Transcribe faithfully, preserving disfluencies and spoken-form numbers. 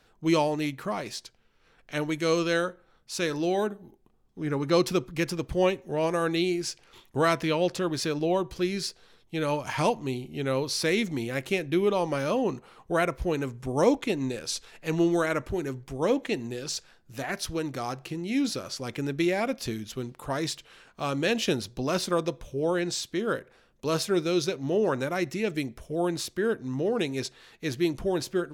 We all need Christ. And we go there, say, Lord, you know, we go to the, get to the point, we're on our knees, we're at the altar, we say, Lord, please, you know, help me, you know, save me. I can't do it on my own. We're at a point of brokenness. And when we're at a point of brokenness, that's when God can use us. Like in the Beatitudes, when Christ uh, mentions, blessed are the poor in spirit. Blessed are those that mourn. That idea of being poor in spirit and mourning is, is being poor in spirit